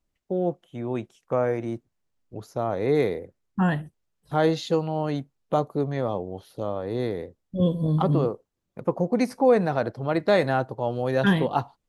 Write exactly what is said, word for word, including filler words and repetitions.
行機を行き帰り抑え、はい。最初の一泊目は抑え、うんうんうん。あと、やっぱ国立公園の中で泊まりたいなとか思い出すはい。と、あ、